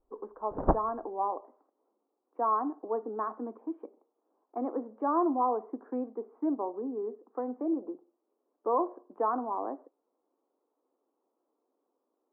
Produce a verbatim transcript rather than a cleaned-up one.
was called John Wallis. John was a mathematician, and it was John Wallis who created the symbol we use for infinity. Both John Wallis